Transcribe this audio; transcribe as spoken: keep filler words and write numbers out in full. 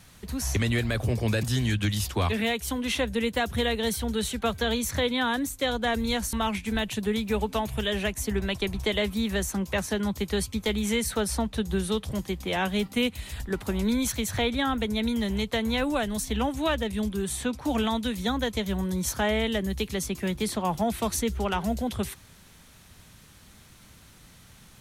Tous. Emmanuel Macron condamne digne de l'histoire. Réaction du chef de l'État après l'agression de supporters israéliens à Amsterdam. Hier, en marge du match de Ligue Europa entre l'Ajax et le Maccabi Tel Aviv. Cinq personnes ont été hospitalisées, soixante-deux autres ont été arrêtées. Le Premier ministre israélien, Benjamin Netanyahou, a annoncé l'envoi d'avions de secours. L'un d'eux vient d'atterrir en Israël. À noter que la sécurité sera renforcée pour la rencontre